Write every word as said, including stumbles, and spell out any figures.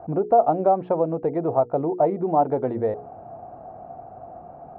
ಮೃತ ಅಂಗಾಂಶವನ್ನು ತೆಗೆದುಹಾಕಲು ಐದು ಮಾರ್ಗಗಳಿವೆ.